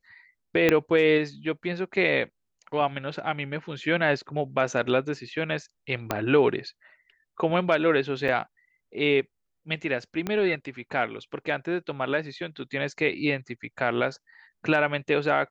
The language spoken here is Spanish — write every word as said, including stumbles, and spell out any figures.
Pero pues yo pienso que, o al menos a mí me funciona, es como basar las decisiones en valores. ¿Cómo en valores? O sea, eh, mentiras, primero identificarlos, porque antes de tomar la decisión tú tienes que identificarlas claramente, o sea,